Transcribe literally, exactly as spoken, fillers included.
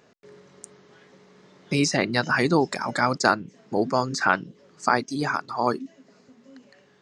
你成日係度攪攪震，冇幫襯，快啲行開